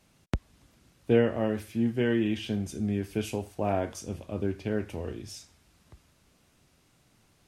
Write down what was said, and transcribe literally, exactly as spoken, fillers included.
There are a few variations in the official flags of other territories.